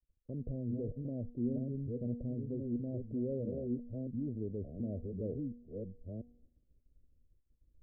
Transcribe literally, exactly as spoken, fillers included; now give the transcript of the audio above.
Sometimes they smash the engine, sometimes they smash the oil, usually they smash the heat.